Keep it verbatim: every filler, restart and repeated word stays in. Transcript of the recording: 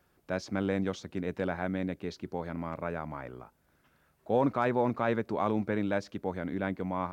täsmälleen jossakin Etelä-Hämeen ja Keski-Pohjanmaan rajamailla. Koon kaivo on kaivettu alun perin Läskipohjan ylänkömaahan